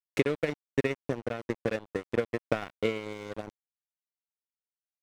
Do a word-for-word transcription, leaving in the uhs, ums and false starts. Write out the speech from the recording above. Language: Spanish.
creo que hay tres entradas diferentes. Creo que está eh, la